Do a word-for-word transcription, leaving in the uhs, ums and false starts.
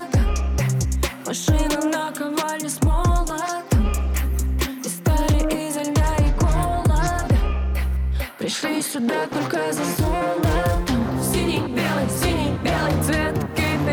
Машина наковальня с молотом, истории изо льда и голода. Пришли сюда только за золотом. Синий, белый, синий, белый цвет.